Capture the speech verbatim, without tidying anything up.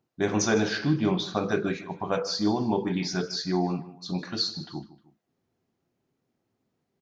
Während seines Studiums fand er durch Operation Mobilisation zum Christentum.